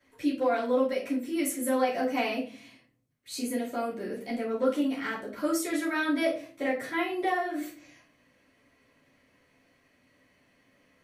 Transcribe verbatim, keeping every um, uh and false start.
People are a little bit confused because they're like, okay, she's in a phone booth, and they were looking at the posters around it that are kind of